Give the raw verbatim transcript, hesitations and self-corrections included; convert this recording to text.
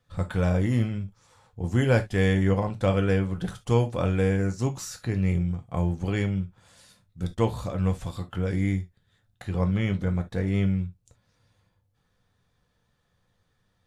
חקלאיים הובילה את יורם טרלב לכתוב על זוג זקנים העוברים בתוך הנוף החקלאי, כרמים ומטעים.